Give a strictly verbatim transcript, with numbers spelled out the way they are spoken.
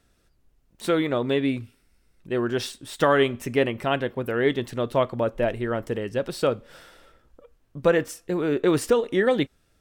So, you know, maybe they were just starting to get in contact with their agents, and I'll talk about that here on today's episode. But it's it was, it was still eerily